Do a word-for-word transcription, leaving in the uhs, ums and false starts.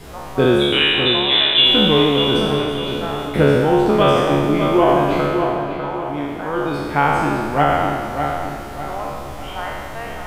the, the familiar with this because most of us, when we grew up in church, we've heard this passage right, right.